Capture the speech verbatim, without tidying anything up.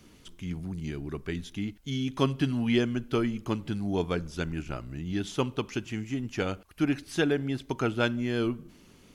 w Unii Europejskiej i kontynuujemy to i kontynuować zamierzamy. Jest, są to przedsięwzięcia, których celem jest pokazanie